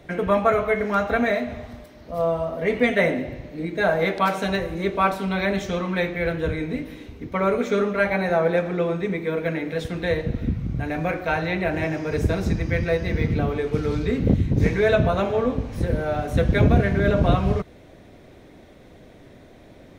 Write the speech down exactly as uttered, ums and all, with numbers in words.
Front bumper ఒకటి మాత్రమే repaint అయింది, మిగతా ఏ పార్ట్స్ అనేది ఏ పార్ట్స్ ఉన్నా కానీ షోరూమ్లో వేయించడం జరిగింది. ఇప్పటివరకు షోరూమ్ ట్రాక్ అనేది అవైలబుల్లో ఉంది. మీకు ఎవరికైనా ఇంట్రెస్ట్ ఉంటే నా నెంబర్కి కాల్ చేయండి, అన్నయ్య నెంబర్ ఇస్తాను. సిద్దిపేటలో అయితే వెహికల్ అవైలబుల్లో ఉంది. రెండు వేల పదమూడు సెప్టెంబర్ రెండు వేల పదమూడు